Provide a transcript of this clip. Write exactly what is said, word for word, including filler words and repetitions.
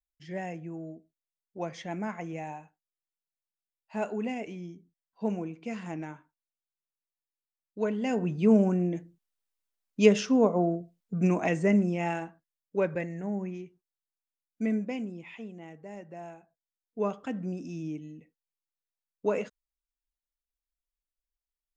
جايو وشمعيا، هؤلاء هم الكهنة. واللاويون يشوع بن أزنيا وبنوي من بني حيناداد وقدمئيل، وإخوة